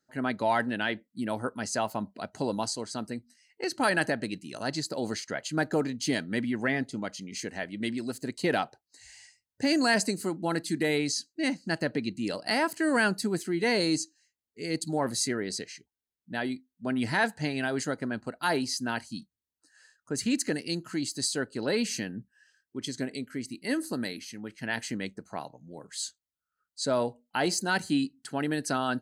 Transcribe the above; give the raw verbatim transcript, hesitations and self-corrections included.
in my garden and I, you know, hurt myself, I'm, I pull a muscle or something, it's probably not that big a deal. I just overstretch. You might go to the gym. Maybe you ran too much and you should have. You Maybe you lifted a kid up. Pain lasting for one or two days, eh, not that big a deal. After around two or three days, it's more of a serious issue. Now, you, when you have pain, I always recommend put ice, not heat. Because heat's going to increase the circulation, which is going to increase the inflammation, which can actually make the problem worse. So ice, not heat, twenty minutes on,